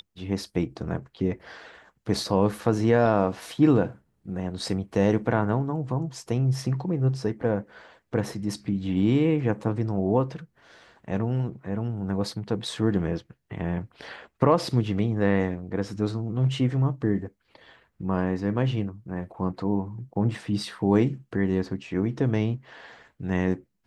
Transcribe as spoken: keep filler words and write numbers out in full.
de respeito, né? Porque o pessoal fazia fila, né, no cemitério para não, não, vamos, tem cinco minutos aí para para se despedir, já tá vindo outro. Era um, era um negócio muito absurdo mesmo. É, próximo de mim, né? Graças a Deus não, não tive uma perda. Mas eu imagino, né? Quanto, quão difícil foi perder seu tio e também, né?